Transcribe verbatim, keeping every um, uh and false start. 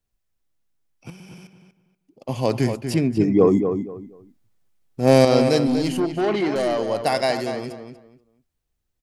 哦，对，镜子有有有。呃，那你一说玻璃的，我大概就能。